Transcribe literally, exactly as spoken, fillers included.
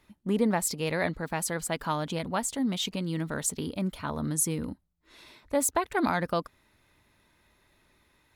lead investigator and professor of psychology at Western Michigan University in Kalamazoo. The Spectrum article